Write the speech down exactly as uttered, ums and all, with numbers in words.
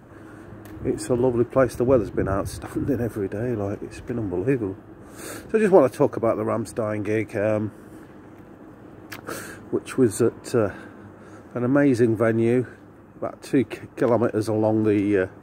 It's a lovely place. The weather's been outstanding every day, like it's been unbelievable. So I just want to talk about the Rammstein gig, um, which was at uh, an amazing venue, about two kilometres along the uh,